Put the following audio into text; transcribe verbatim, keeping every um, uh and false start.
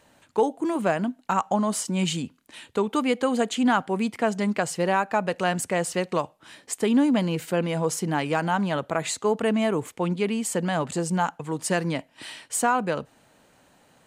Kouknu ven a ono sněží. Touto větou začíná povídka Zdeňka Svěráka Betlémské světlo. Stejnojmenný film jeho syna Jana měl pražskou premiéru v pondělí sedmého března v Lucerně. Sál byl